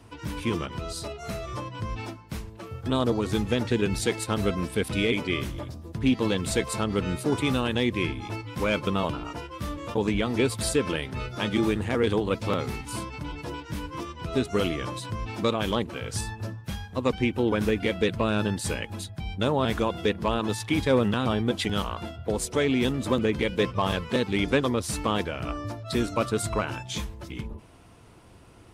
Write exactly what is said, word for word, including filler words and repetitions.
Humans. Nana was invented in six hundred fifty A D. People in six hundred forty-nine A D wear banana. Or the youngest sibling, and you inherit all the clothes. This is brilliant. But I like this. Other people when they get bit by an insect. No, I got bit by a mosquito and now I'm itching. Ah. Australians when they get bit by a deadly venomous spider. Tis but a scratch.